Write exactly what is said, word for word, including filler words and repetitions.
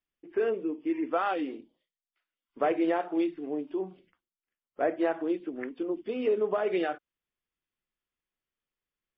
pensando que ele vai, vai ganhar com isso muito, vai ganhar com isso muito. No fim, ele não vai ganhar.